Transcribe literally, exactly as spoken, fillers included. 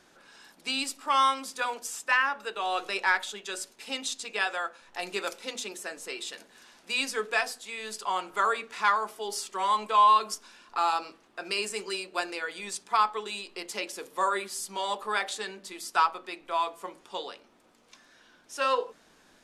These prongs don't stab the dog, they actually just pinch together and give a pinching sensation. These are best used on very powerful, strong dogs. Um, amazingly, when they are used properly, it takes a very small correction to stop a big dog from pulling. So